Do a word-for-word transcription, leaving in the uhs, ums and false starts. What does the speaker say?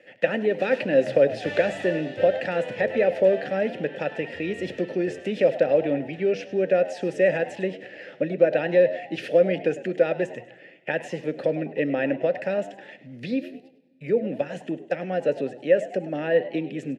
Daniel Wagner ist heute zu Gast im Podcast Happy Erfolgreich mit Patrick Ries. Ich begrüße dich auf der Audio- und Videospur dazu sehr herzlich. Und lieber Daniel, ich freue mich, dass du da bist. Herzlich willkommen in meinem Podcast. Wie jung warst du damals, als du das erste Mal in diesen